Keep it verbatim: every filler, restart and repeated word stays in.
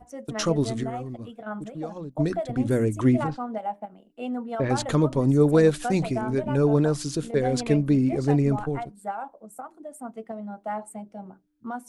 the troubles of your own life, which we all admit to be very grievous, there has come upon you a way of thinking that no one else's affairs can be of any importance.